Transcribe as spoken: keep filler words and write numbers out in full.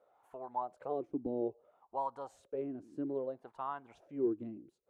four months. College football, while it does span a similar length of time, there's fewer games.